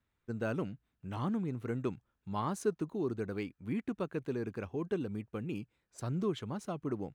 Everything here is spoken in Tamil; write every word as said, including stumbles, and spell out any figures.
இருந்தாலும் நானும் என் ஃப்ரெண்டும் மாசத்துக்கு ஒரு தடவை வீட்டு பக்கத்துல இருக்கிற ஹோட்டல்ல மீட் பண்ணி சந்தோஷமா சாப்பிடுவோம்.